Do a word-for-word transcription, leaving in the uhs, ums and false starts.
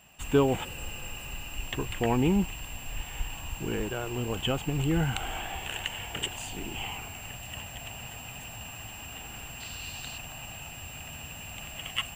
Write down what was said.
Still performing with a little adjustment here. Let's see.